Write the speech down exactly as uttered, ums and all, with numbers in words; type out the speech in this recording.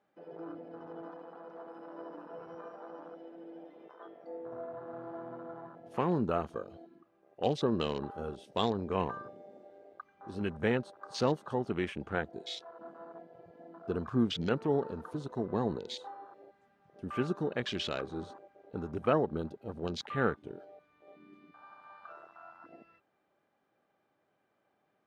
Falun Dafa, also known as Falun Gong, is an advanced self-cultivation practice that improves mental and physical wellness through physical exercises and the development of one's character.